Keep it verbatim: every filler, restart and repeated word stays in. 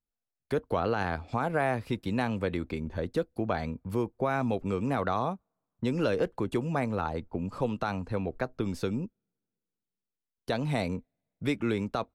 Kết quả là hóa ra khi kỹ năng và điều kiện thể chất của bạn vượt qua một ngưỡng nào đó, những lợi ích của chúng mang lại cũng không tăng theo một cách tương xứng. Chẳng hạn, việc luyện tập